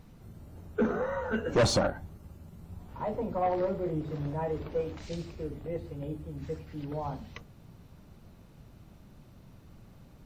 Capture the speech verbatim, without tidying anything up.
Yes, sir. I think all liberties in the United States ceased to exist in eighteen sixty-one.